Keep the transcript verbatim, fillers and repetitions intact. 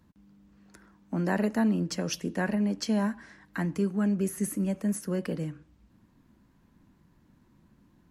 Ondarretan Intxaustitarren etxea Antiguan bizi zineten zuek ere.